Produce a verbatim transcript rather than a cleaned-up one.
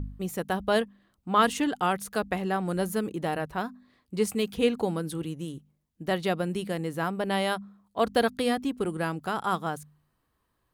می سطح پر martial arts کا پہلا منظم ادارہ تھا جس نے کھیل کو منظوری دی، درجہ بندی کا نظام بنایا اور ترقیاتی پروگرام کا آغاز